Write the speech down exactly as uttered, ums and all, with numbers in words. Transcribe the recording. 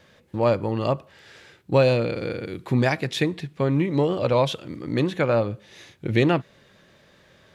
hvor jeg vågnede op, hvor jeg øh, kunne mærke, at jeg tænkte på en ny måde, og der var også mennesker, der venner.